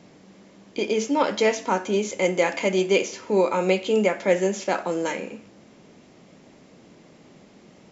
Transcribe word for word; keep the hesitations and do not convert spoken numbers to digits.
it is not just parties and their candidates who are making their presence felt online